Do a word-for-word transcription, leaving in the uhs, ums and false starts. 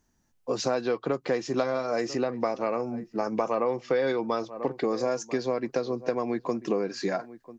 O sea, yo creo que ahí sí la, ahí sí la embarraron, la embarraron feo, más porque vos sabes que eso ahorita es un tema muy controversial.